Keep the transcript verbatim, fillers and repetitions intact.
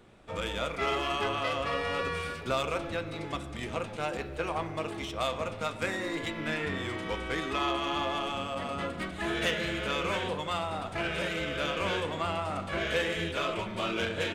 וירד לרדיאני מחביהרת את תל עמר כשעברת והנה הוא בפילד היי דרומה, היי דרומה, היי דרומה